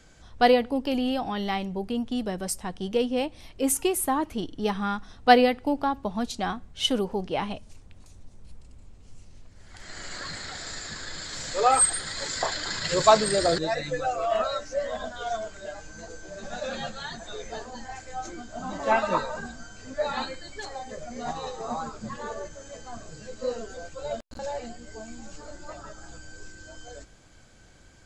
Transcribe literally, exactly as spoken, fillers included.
पर्यटकों के लिए ऑनलाइन बुकिंग की व्यवस्था की गई है। इसके साथ ही यहां पर्यटकों का पहुंचना शुरू हो गया है। रोका दीजिएगा।